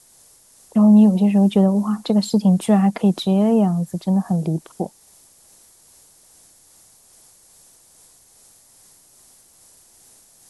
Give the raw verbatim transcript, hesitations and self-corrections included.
然后你有些时候觉得哇，这个事情居然还可以这样子，真的很离谱。